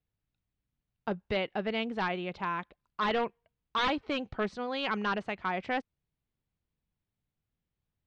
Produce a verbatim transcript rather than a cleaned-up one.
a bit of an anxiety attack. I don't, I think personally, I'm not a psychiatrist.